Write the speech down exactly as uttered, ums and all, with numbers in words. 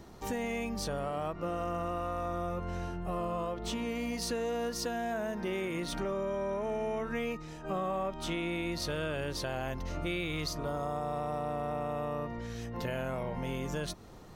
things above, of Jesus and His glory, of Jesus and His love. Tell me the